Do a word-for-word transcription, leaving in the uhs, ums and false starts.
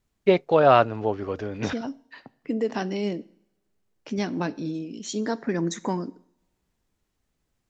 깰 거야 하는 법이거든. 그치야? 근데 나는 그냥 막 이 싱가포르 영주권